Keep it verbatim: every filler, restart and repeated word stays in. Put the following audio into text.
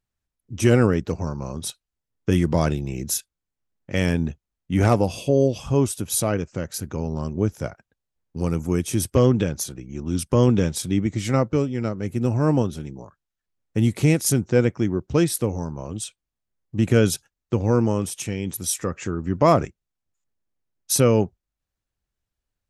generate the hormones that your body needs. And you have a whole host of side effects that go along with that. One of which is bone density. You lose bone density because you're not built, you're not making the hormones anymore. And you can't synthetically replace the hormones because the hormones change the structure of your body. So